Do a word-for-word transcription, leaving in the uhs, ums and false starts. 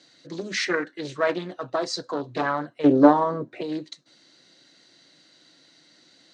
blue shirt is riding a bicycle down a long paved